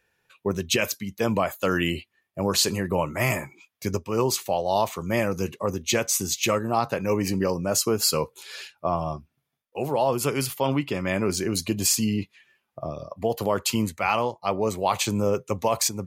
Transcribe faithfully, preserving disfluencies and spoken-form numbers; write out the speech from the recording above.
where the Jets beat them by thirty. And we're sitting here going, man, did the Bills fall off? Or man, are the are the Jets this juggernaut that nobody's gonna be able to mess with? So um, overall, it was, a, it was a fun weekend, man. It was it was good to see uh, both of our teams battle. I was watching the the Bucs and the